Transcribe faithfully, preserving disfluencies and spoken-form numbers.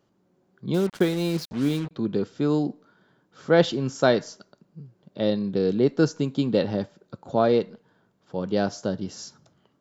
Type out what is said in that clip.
new trainees bring to the field fresh insights and the latest thinking that have acquired for their studies